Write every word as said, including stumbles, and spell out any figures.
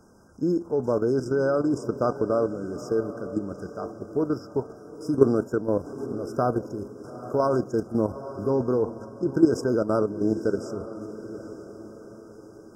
i obavezuje, ali isto tako naravno i veseli kad imate takvu podršku. Sigurno ćemo nastaviti kvalitetno, dobro i prije svega naravno u interesu